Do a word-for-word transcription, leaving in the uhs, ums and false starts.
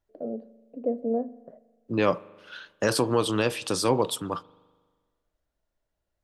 und gegessen, ne? Ja. Er ist auch immer so nervig, das sauber zu machen.